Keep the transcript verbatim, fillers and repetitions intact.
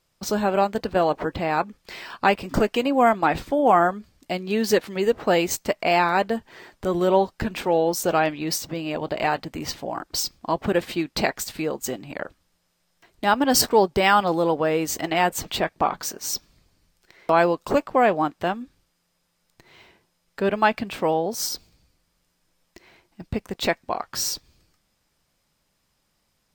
also have it on the Developer tab. I can click anywhere on my form and use it from either place to add the little controls that I'm used to being able to add to these forms. I'll put a few text fields in here. Now I'm going to scroll down a little ways and add some checkboxes. So I will click where I want them, go to my controls, and pick the checkbox.